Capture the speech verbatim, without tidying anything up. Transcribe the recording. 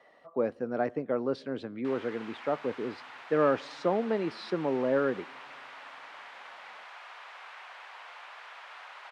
with, and that I think our listeners and viewers are going to be struck with, is there are so many similarities